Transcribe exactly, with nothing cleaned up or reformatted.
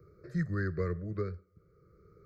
Антигуа и Барбуда.